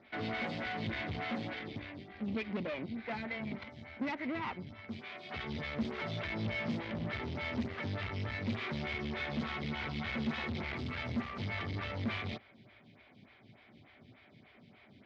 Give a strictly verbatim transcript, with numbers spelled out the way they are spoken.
Vicodin. You got it. You got the job.